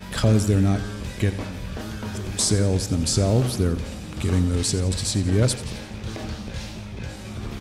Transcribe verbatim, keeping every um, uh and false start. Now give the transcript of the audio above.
Because they're not getting sales themselves, they're getting those sales to C V S.